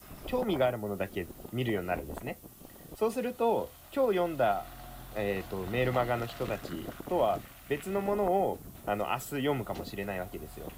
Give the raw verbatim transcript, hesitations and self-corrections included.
興味があるものだけ見るようになるんですね。そうすると今日読んだ、えーと、メールマガの人たちとは別のものをあの明日読むかもしれないわけですよ。